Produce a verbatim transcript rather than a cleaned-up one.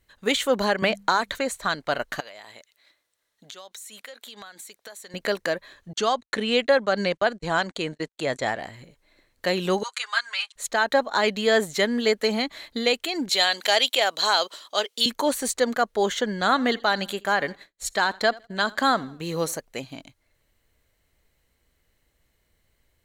विश्व भर में आठवें स्थान पर रखा गया है। जॉब सीकर की मानसिकता से निकलकर जॉब क्रिएटर बनने पर ध्यान केंद्रित किया जा रहा है। कई लोगों के मन में स्टार्टअप आइडियाज जन्म लेते हैं, लेकिन जानकारी के अभाव और इकोसिस्टम का पोषण ना मिल पाने के कारण स्टार्टअप नाकाम भी हो सकते हैं।